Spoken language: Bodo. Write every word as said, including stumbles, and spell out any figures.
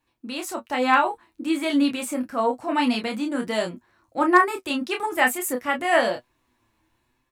बे सप्तायाव डिजेलनि बेसेनखौ खमायनाय बायदि नुदों। अन्नानै टेंकि बुंजासे सोखादो।